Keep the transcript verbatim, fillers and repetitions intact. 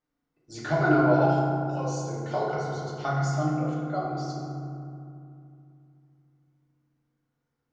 Sie kommen aber auch aus dem Kaukasus, aus Pakistan und Afghanistan.